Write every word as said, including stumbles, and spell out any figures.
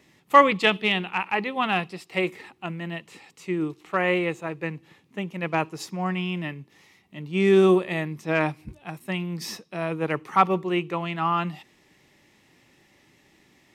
Before we jump in, I, I do want to just take a minute to pray as I've been thinking about this morning and and you and uh, uh, things uh, that are probably going on